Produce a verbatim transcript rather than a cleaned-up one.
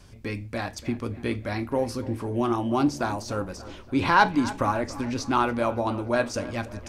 big bets, people with big bankrolls looking for one-on-one style service. We have these products, they're just not available on the website. You have to